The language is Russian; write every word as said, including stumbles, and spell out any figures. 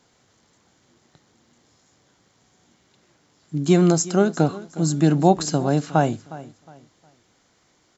где в настройках у сбербокса wi fi